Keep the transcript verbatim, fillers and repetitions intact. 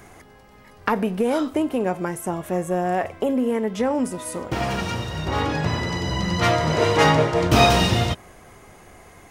I began thinking of myself as a Indiana Jones of sorts.